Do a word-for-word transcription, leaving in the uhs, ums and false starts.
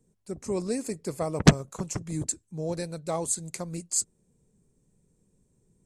The prolific developer contributed more than a dozen commits.